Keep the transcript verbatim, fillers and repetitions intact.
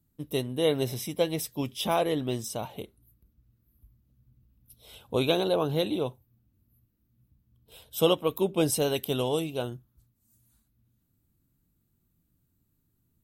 entender, necesitan escuchar el mensaje. Oigan el evangelio. Solo preocúpense de que lo oigan.